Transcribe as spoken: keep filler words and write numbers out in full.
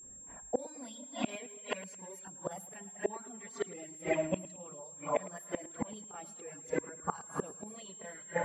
Only if their schools have less than four hundred students in total and less than twenty-five students per class. So only if they're